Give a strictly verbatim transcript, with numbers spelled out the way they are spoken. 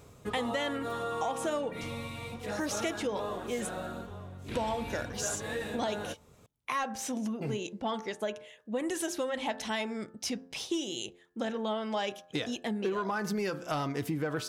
And then also, her schedule is bonkers. Like, absolutely bonkers. Like, when does this woman have time to pee, let alone, like, yeah. eat a meal? It reminds me of, um, if you've ever